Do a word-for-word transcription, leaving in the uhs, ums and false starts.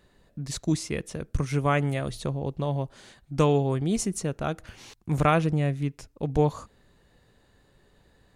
дискусія, це проживання ось цього одного довгого місяця, так, враження від обох